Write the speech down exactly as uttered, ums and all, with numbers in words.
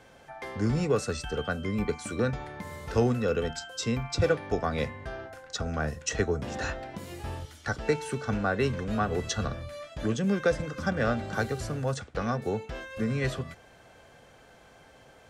능이버섯이 들어간 능이백숙은 더운 여름에 지친 체력 보강에 정말 최고입니다. 닭백숙 한 마리 육만 오천 원. 요즘 물가 생각하면 가격선 뭐 적당하고 능이회 소